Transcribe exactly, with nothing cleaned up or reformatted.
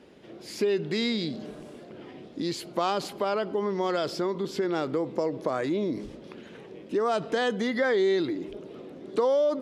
Cedi espaço para a comemoração do senador Paulo Paim, que eu até digo a ele, todo